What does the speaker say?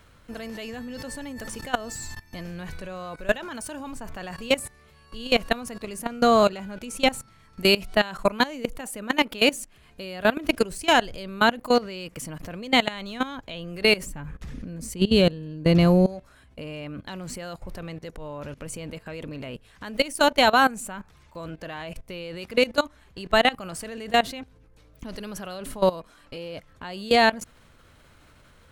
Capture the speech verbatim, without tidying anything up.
treinta y dos minutos Zona Intoxicados. En nuestro programa nosotros vamos hasta las diez y estamos actualizando las noticias de esta jornada y de esta semana, que es eh, realmente crucial en marco de que se nos termina el año e ingresa sí el D N U eh, anunciado justamente por el presidente Javier Milei. Ante eso, ATE avanza contra este decreto, y para conocer el detalle lo tenemos a Rodolfo eh, Aguiar.